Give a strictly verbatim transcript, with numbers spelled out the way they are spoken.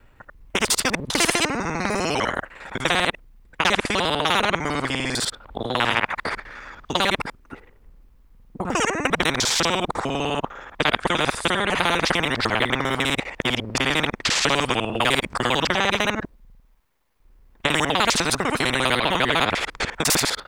that I feel a lot of movies lack. Like, it would have been so cool that for the third How to Train Your Dragon movie, they didn't show the white girl dragon. And we watched this movie and we're like, oh my gosh, this is